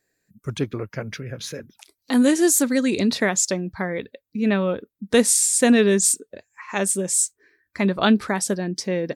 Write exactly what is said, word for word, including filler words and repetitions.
particular country have said. And this is the really interesting part. You know, this synod is has this kind of unprecedented